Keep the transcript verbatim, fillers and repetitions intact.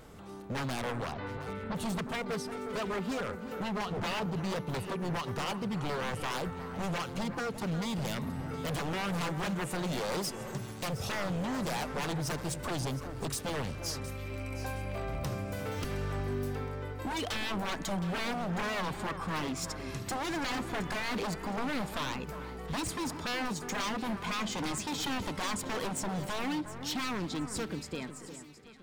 no matter what. Which is the purpose that we're here. We want God to be uplifted. We want God to be glorified. We want people to meet Him and to learn how wonderful He is. And Paul knew that while he was at this prison experience. We all want to win well for Christ, to live a life where God is glorified. This was Paul's driving passion as he shared the gospel in some very challenging circumstances.